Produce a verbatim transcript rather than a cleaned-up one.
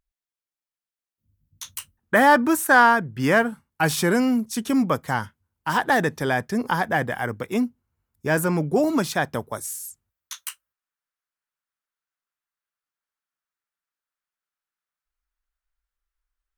Ɗaya bisa biyar, ashirin cikin baka, a haɗa da talatin a haɗa da arba'in, ya zama goma sha takwas.